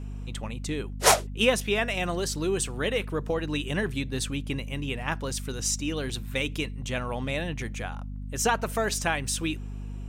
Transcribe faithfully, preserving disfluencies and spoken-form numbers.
twenty twenty-two. E S P N analyst Louis Riddick reportedly interviewed this week in Indianapolis for the Steelers' vacant general manager job. It's not the first time Sweet